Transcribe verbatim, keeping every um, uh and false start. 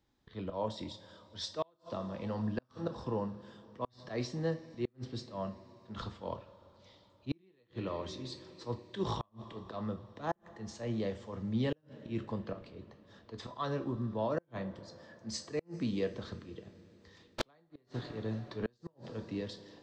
regulasies oor staatsstamme en omliggende grond plaas duisende lewensbestaan in gevaar. Hierdie regulasies sal toegang tot damme beperk tensy jy formele huurkontrak het. Dit verander openbare ruimtes in streng beheerde gebiede. Klein besighede, toerismeoperateurs